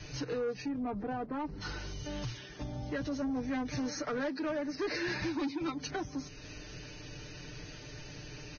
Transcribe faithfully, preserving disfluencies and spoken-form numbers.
Firma Brabant. Ja to zamówiłam przez Allegro, jak zwykle, bo nie mam czasu.